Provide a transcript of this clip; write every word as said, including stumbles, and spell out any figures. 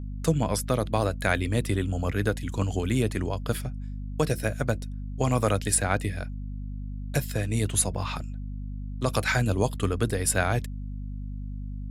ثم أصدرت بعض التعليمات للممرضة الكونغولية الواقفة وتثاءبت ونظرت لساعتها. الثانية صباحاً. لقد حان الوقت لبضع ساعات